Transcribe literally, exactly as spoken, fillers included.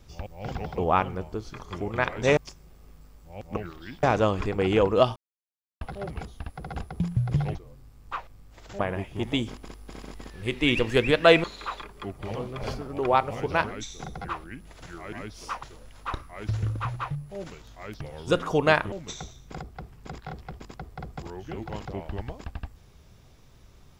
Đồ ăn nó khốn nạn thế. À rồi thì mày hiểu nữa. Mày này, Hitty. Hitty trong truyền thuyết đây mới. Đồ ăn nó khốn nạn. Rất khốn nạn.